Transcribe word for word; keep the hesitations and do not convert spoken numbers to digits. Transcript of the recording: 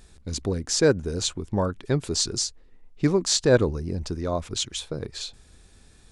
As Blake said this with marked emphasis, he looked steadily into the officer's face.